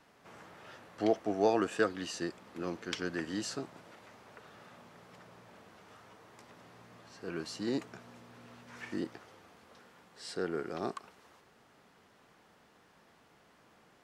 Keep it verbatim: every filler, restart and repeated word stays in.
pour pouvoir le faire glisser. Donc je dévisse celle-ci, puis celle-là.